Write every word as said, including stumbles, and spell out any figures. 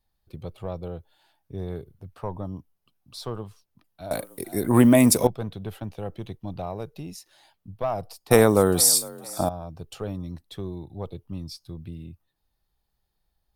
but rather uh, the program sort of uh, remains open to different therapeutic modalities, but tailors uh, the training to what it means to be